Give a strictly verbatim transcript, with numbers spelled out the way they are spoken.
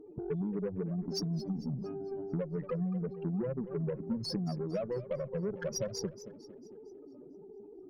Libro de antisemitismo. Les recomiendo estudiar y convertirse en abogado para poder casarse.